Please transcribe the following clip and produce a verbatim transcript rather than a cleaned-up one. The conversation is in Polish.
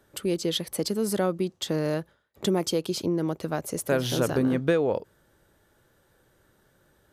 czujecie, że chcecie to zrobić, czy, czy macie jakieś inne motywacje z tym związane? Też, żeby nie było.